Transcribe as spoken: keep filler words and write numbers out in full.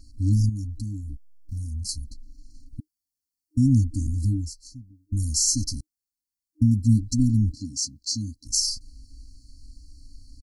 Young and dear, I answered. Long ago there was trouble in our city, in the great dwelling place of Cherkis.